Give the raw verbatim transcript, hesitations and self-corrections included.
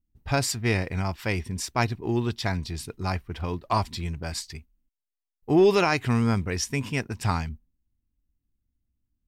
persevere in our faith in spite of all the challenges that life would hold after university. All that I can remember is thinking at the time,